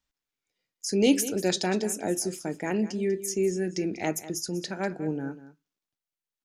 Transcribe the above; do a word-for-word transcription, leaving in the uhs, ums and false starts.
Zunächst unterstand es als Suffragandiözese dem Erzbistum Tarragona.